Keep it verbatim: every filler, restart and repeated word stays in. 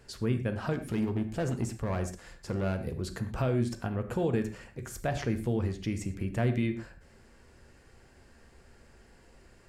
this week, then hopefully you'll be pleasantly surprised to learn it was composed and recorded especially for his G C P debut